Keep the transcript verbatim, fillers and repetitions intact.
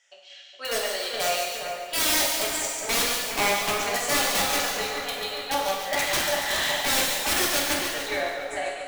We live in the U K, and it's really hard to the south of the U K, no longer. And other countries in Europe, it's like